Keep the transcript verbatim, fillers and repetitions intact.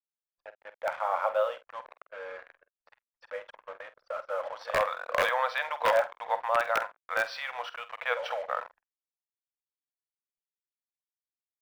at dem, der har, har været i klubben øh, tilbage i to tusind og nitten, altså José. Og, og Jonas, inden du går, ja. du går meget i gang, lad os sige, at du må skyde forkert to gange.